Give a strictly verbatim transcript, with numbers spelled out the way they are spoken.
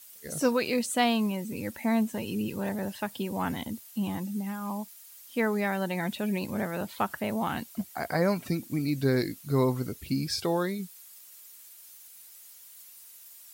So what you're saying is that your parents let you eat whatever the fuck you wanted, and now here we are letting our children eat whatever the fuck they want. I, I don't think we need to go over the pee story.